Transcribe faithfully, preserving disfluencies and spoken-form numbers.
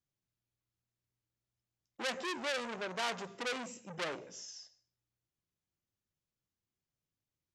E aqui vem, na verdade, três ideias.